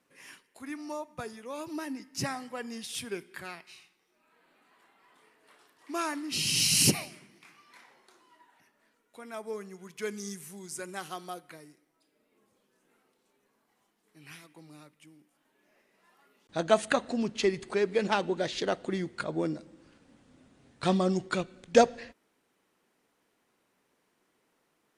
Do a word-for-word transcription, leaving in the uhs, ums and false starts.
kuri mobile money cyangwa nishyure cash. Mani she ko nabonye uburyo nivuza nahamagaye ntago mwabyumva. Agafuka k'umuceri twebwe ntago gashira kuri ukabona kamanuka